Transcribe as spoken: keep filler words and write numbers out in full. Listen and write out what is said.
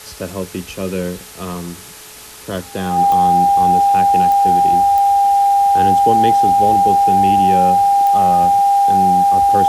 to help each other um, crack down on, on this hacking activity. And it's what makes us vulnerable to the media uh, and our personal